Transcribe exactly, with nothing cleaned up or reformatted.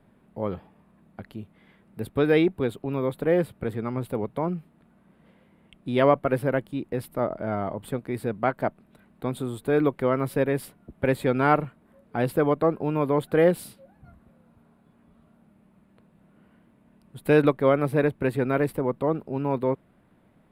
o aquí. Después de ahí, pues uno, dos, tres, presionamos este botón y ya va a aparecer aquí esta uh, opción que dice Backup. Entonces ustedes lo que van a hacer es presionar a este botón uno, dos, tres. Ustedes lo que van a hacer es presionar este botón uno, dos.